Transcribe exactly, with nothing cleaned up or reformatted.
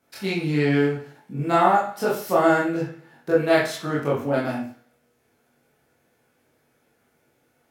asking you not to fund the next group of women.